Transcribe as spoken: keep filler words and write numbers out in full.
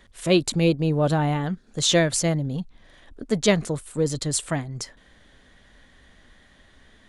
Fate made me what I am, the sheriff's enemy, but the gentle visitor's friend.